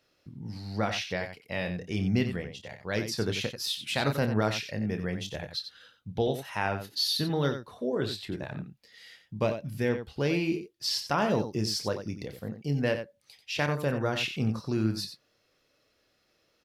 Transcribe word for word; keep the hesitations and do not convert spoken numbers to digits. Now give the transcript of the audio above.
rush deck and a mid-range deck, right? So the Sh- Shadowfen rush and mid-range decks both have similar cores to them, but their play style is slightly different in that Shadowfen rush includes